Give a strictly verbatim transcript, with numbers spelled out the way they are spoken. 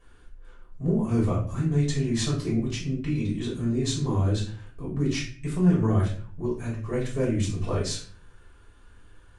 Moreover, I may tell you something which indeed is only a surmise, but which, if I am right, will add great value to the place.